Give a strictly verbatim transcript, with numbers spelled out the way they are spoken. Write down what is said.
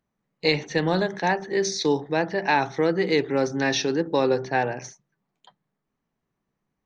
احتمال قطع صحبت افراد ابراز نشده بالاتر است